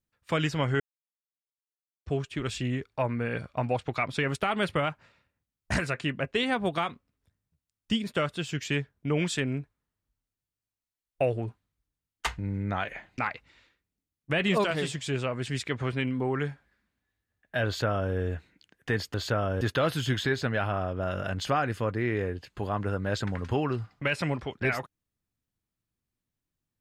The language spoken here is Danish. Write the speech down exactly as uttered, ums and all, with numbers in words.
for ligesom at høre positivt at sige om, øh, om vores program. Så jeg vil starte med at spørge, altså Kim, er det her program din største succes nogensinde overhovedet? Nej. Nej. Hvad er din okay. største succes så, hvis vi skal på sådan en måle? Altså, øh, det, det, så, det største succes, som jeg har været ansvarlig for, det er et program, der hedder Mads og Monopolet. Mads og Monopolet, ja, okay.